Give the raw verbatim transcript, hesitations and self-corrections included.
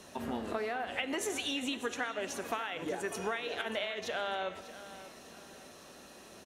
Oh yeah, and this is easy for travelers to find because yeah. it's right on the edge of